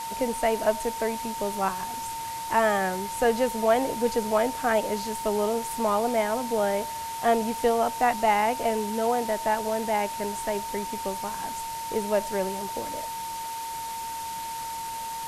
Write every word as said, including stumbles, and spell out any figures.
It can save up to three people's lives. Um, so just one, which is one pint, is just a little small amount of blood. Um, you fill up that bag, and knowing that that one bag can save three people's lives is what's really important.